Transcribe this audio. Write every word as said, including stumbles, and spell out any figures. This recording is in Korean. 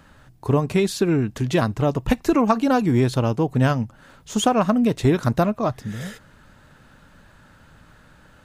그런 케이스를 들지 않더라도 팩트를 확인하기 위해서라도 그냥 수사를 하는 게 제일 간단할 것 같은데.